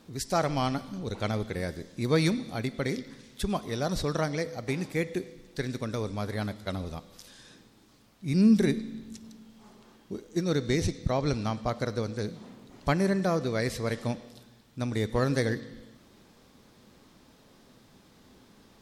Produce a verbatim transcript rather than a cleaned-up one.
விஸ்தாரமான ஒரு கனவு கிடையாது. இவையும் அடிப்படையில் சும்மா எல்லாரும் சொல்கிறாங்களே அப்படின்னு கேட்டு தெரிந்து கொண்ட ஒரு மாதிரியான கனவு தான். இன்று இன்னொரு பேசிக் ப்ராப்ளம் நாம் பார்க்குறது வந்து, பன்னிரெண்டாவது வயசு வரைக்கும் நம்முடைய குழந்தைகள்